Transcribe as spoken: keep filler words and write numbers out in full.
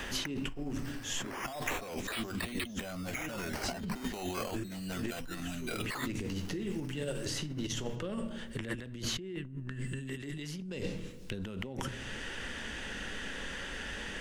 She trouve ce folks were taking down their shutters and people were opening their bedroom windows. D'égalité, ou bien s'ils n'y sont pas, l'amitié les, les y met. Donc